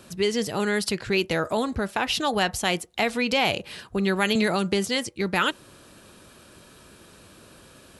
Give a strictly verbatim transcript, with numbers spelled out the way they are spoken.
business owners to create their own professional websites every day. When you're running your own business, you're bound